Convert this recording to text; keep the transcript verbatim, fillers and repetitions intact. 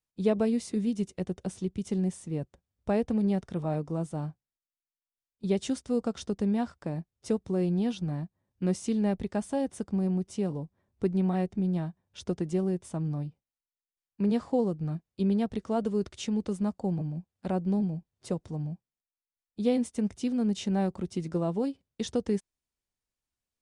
Я боюсь увидеть этот ослепительный свет, поэтому не открываю глаза. Я чувствую, как что-то мягкое, теплое и нежное, но сильное прикасается к моему телу, поднимает меня, что-то делает со мной. Мне холодно, и меня прикладывают к чему-то знакомому, родному, теплому. Я инстинктивно начинаю крутить головой и что-то